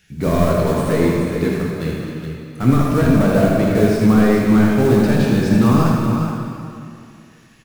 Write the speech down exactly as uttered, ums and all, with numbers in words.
God or faith differently. I'm not threatened by that because my, my whole intention is not